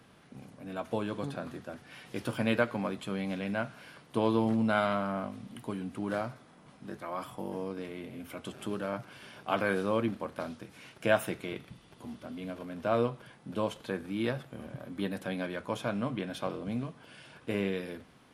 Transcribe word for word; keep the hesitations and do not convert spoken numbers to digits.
en el apoyo constante y tal. Esto genera, como ha dicho bien Elena, toda una coyuntura de trabajo, de infraestructura alrededor importante, que hace que, como también ha comentado, dos, tres días, viernes también había cosas, ¿no? Viernes, sábado, domingo, eh,